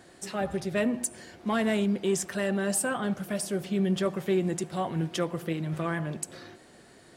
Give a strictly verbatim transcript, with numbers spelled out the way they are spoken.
Hybrid event. My name is Claire Mercer. I'm Professor of Human Geography in the Department of Geography and Environment.